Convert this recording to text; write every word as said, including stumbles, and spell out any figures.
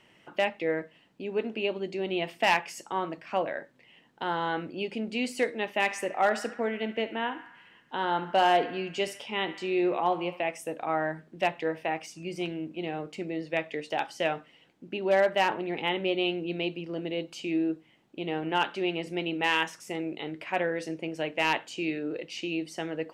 vector, you wouldn't be able to do any effects on the color. Um, you can do certain effects that are supported in bitmap, um, but you just can't do all the effects that are vector effects using, you know, Toon Boom's vector stuff. So beware of that when you're animating. You may be limited to, you know, not doing as many masks and, and cutters and things like that to achieve some of the